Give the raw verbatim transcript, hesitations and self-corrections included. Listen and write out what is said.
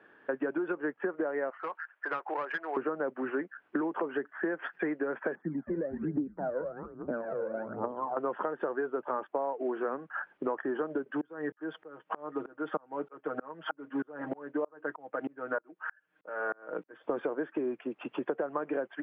Il y a deux objectifs derrière ça. C'est d'encourager nos jeunes à bouger. L'autre objectif, c'est de faciliter la vie des parents euh, en, en offrant un service de transport aux jeunes. Donc, les jeunes de douze ans et plus peuvent prendre l'autobus en mode autonome. Ceux de douze ans et moins doivent être accompagnés d'un ado. Euh, c'est un service qui est, qui, qui, qui est totalement gratuit.